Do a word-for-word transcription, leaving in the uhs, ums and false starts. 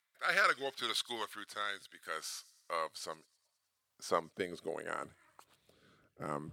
I had to go up to the school a few times because of some some things going on. Um,